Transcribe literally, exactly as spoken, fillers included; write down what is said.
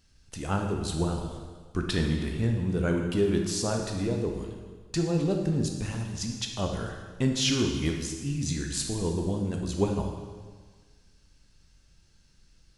The eye that was well, pretending to him that I would give its sight to the other one, till I left them as bad as each other, and surely it was easier to spoil the one that was well.